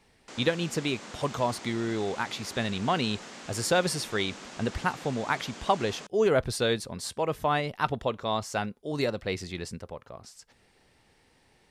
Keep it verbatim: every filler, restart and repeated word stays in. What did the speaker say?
You don't need to be a podcast guru or actually spend any money, as the service is free and the platform will actually publish all your episodes on Spotify, Apple Podcasts, and all the other places you listen to podcasts.